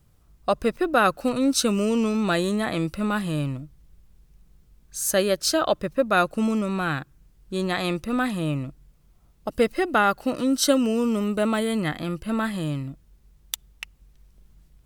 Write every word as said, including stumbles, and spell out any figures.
Ɔpepe baako nkyɛmu num ma yenya mpem ahannu. Sɛ yɛkyɛ ɔpepe baako mu num a, yenya mpem ahannu. Ɔpepe baako nkyɛmu num bɛma yenya mpem ahannu.